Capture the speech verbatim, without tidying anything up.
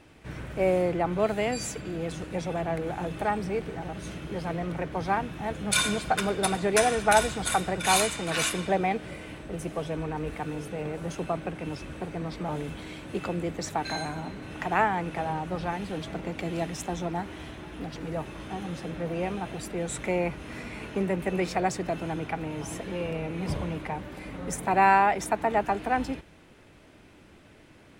Eh, Llambordes i és, és obert al, al trànsit, llavors les anem reposant. Eh? No, no està, la majoria de les vegades no estan trencades, sinó que simplement els hi posem una mica més de, de suport perquè no, perquè no es moguin. I com dit, es fa cada, cada any, cada dos anys, doncs, perquè quedi aquesta zona doncs, millor. Eh? Com sempre diem, la qüestió és que intentem deixar la ciutat una mica més, eh, més bonica. Estarà, està tallat al trànsit.